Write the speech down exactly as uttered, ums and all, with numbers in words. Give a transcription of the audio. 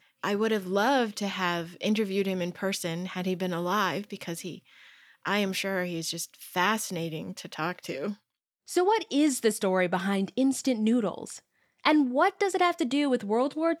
I would have loved to have interviewed him in person had he been alive, because he, I am sure he's just fascinating to talk to. So what is the story behind instant noodles? And what does it have to do with World War